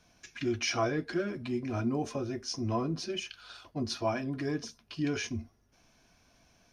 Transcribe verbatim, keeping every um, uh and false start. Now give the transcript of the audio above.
Spielt Schalke gegen Hannover sechsundneunzig und zwar in Gelsenkirchen.